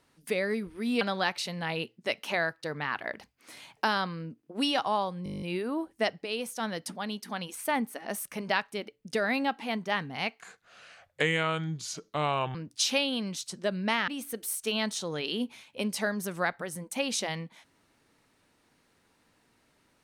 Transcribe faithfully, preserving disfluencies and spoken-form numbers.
very real on election night that character mattered. Um, we all knew that based on the twenty twenty census conducted during a pandemic and um, changed the map substantially in terms of representation.